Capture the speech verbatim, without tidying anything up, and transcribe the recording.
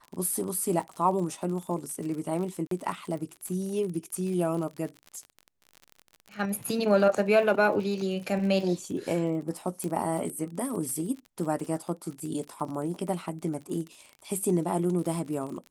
بصي بصي لا طعمه مش حلو خالص، اللي بيتعمل في البيت احلى بكتير بكتير يا رنا بجد. حمستيني والله. طب يلا بقى قوليلي كملي. ماشي. آه بتحطي بقى الزبده والزيت، وبعد كده تحطي الدقيق تحمريه كده لحد ما ت- ايه تحسي ان بقى لونه ذهبي يا رنا.